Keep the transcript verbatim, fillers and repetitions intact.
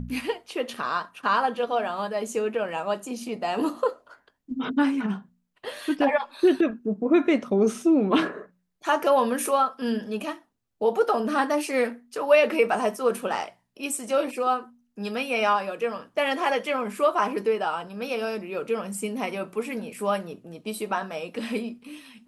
去查查了之后，然后再修正，然后继续 demo。妈呀，这这这这不不会被投诉吗？他跟我们说，嗯，你看我不懂他，但是就我也可以把它做出来，意思就是说你们也要有这种，但是他的这种说法是对的啊，你们也要有有这种心态，就不是你说你你必须把每一个